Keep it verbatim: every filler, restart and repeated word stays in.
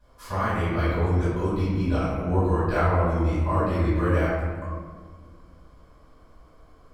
Friday by going to O D B dot org or downloading the Our Daily Bread app.